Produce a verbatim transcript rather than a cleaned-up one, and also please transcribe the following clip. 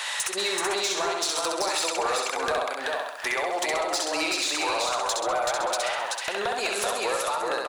The new rich rats of the West were opened up. The old ones in the East were allowed to wear out, and many of them were abandoned.